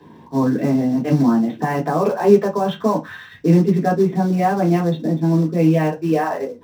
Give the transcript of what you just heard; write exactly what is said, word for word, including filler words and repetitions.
emuan, ez da? Eta hor, haietako asko identifikatu izan dira, baina esango nuke ia erdia